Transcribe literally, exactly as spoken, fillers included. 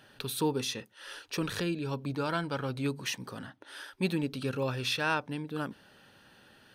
تا صبح بشه، چون خیلی ها بیدارن و رادیو گوش میکنن. میدونید دیگه راه شب، نمیدونم